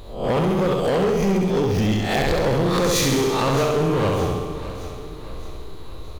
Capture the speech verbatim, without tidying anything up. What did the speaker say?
অনেকদিন অবধি একটা অহংকার ছিল আমরা অন্যরকম।